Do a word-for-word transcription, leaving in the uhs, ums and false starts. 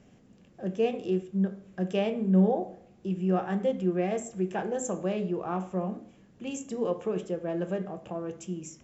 again if no again no if you are under duress regardless of where you are from please do approach the relevant authorities